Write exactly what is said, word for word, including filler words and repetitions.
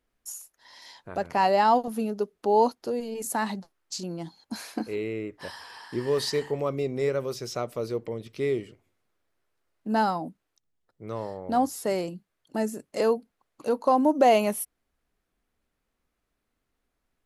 Aham. Bacalhau, vinho do Porto e sardinha. Eita. E você, como uma mineira, você sabe fazer o pão de queijo? Não, não Nossa. sei. Mas eu, eu como bem, assim.